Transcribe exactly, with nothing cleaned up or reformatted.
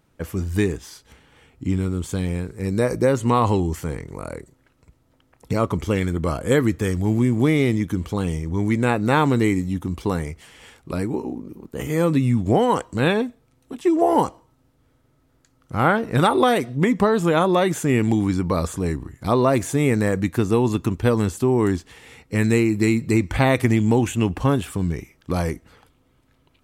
for this. You know what I'm saying? And that that's my whole thing. Like, y'all complaining about everything. When we win, you complain. When we not nominated, you complain. Like, what, what the hell do you want, man? What you want? All right? And I like, me personally, I like seeing movies about slavery. I like seeing that because those are compelling stories and they, they, they pack an emotional punch for me. Like,